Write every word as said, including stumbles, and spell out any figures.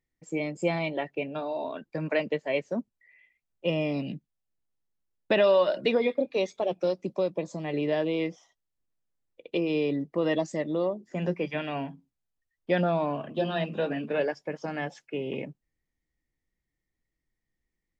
residencia en la que no te enfrentes a eso. Eh, pero digo, yo creo que es para todo tipo de personalidades el poder hacerlo. Siento que yo no, yo no, yo no entro dentro de las personas que